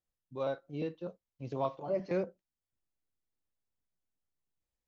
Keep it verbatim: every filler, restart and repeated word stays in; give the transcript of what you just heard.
buat iya Cuk, ngisi waktu aja Cuk.